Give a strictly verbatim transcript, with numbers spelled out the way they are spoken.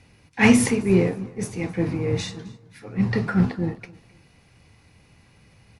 I C B M is the abbreviation for Intercontinental.